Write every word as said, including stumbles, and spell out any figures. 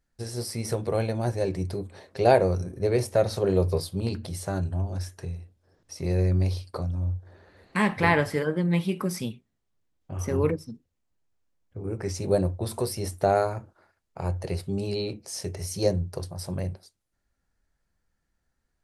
Esos sí son problemas de altitud. Claro, debe estar sobre los dos mil quizá, ¿no? Este, Ciudad de México, ¿no? Ah, Eh, claro, Ciudad de México sí, ajá, seguro sí. seguro que sí. Bueno, Cusco sí está a tres mil setecientos más o menos.